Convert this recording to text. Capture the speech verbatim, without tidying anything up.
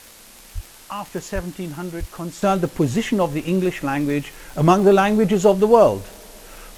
after seventeen hundred concerned the position of the English language among the languages of the world.